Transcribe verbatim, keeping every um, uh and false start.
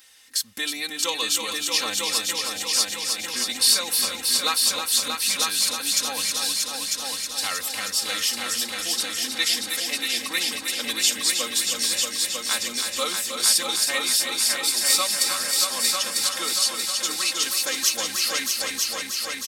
six billion dollars worth of Chinese imports, including cell phones, laptops, computers and toys. Tariff cancellation was an important condition for any agreement, a ministry spokesman said, adding that both were simultaneously cancelled some tariffs on each other's goods to reach a phase one trade phase one trade.